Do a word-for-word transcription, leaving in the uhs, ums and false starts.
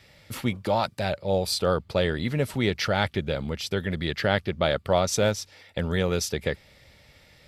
If we got that all-star player, even if we attracted them, which they're going to be attracted by a process and realistic